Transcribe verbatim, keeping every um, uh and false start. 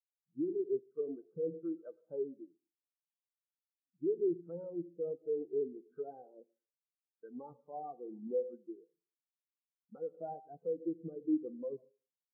Jimmy is from the country of Haiti. Jimmy found something in the trash that my father never did. Matter of fact, I think this may be the most